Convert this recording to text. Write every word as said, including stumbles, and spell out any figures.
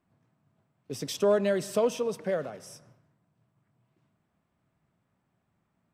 this extraordinary socialist paradise